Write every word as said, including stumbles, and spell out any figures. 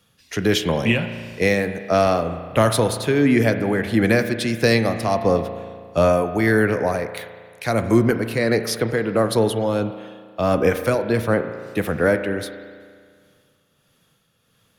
traditionally. Yeah. In uh, Dark Souls two, you had the weird human effigy thing on top of uh, weird, like, kind of movement mechanics compared to Dark Souls one. Um, it felt different, different directors.